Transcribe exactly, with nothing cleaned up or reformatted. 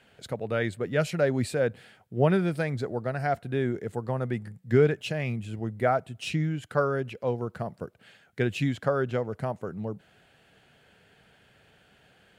a couple of days. But yesterday we said one of the things that we're going to have to do if we're going to be good at change is we've got to choose courage over comfort. We've got to choose courage over comfort. And we're